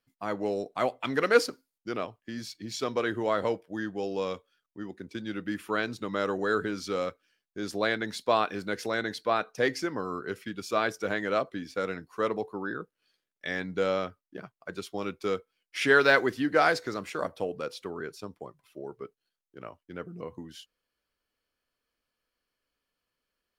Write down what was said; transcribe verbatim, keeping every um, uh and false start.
I will, I, I'm going to miss him. You know, he's, he's somebody who I hope we will, uh, we will continue to be friends no matter where his, uh, his landing spot, his next landing spot takes him, or if he decides to hang it up. He's had an incredible career. And uh, yeah, I just wanted to share that with you guys, because I'm sure I've told that story at some point before, but you know, you never know who's